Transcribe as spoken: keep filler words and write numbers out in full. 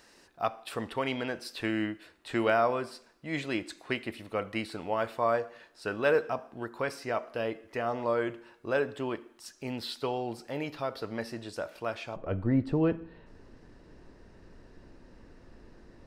up from twenty minutes to two hours. Usually it's quick if you've got decent Wi-Fi. So let it up, request the update, download, let it do its installs, any types of messages that flash up, agree to it.